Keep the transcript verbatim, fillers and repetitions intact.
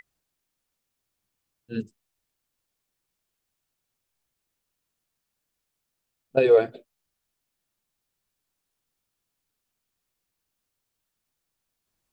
مم. ايوه أيوة.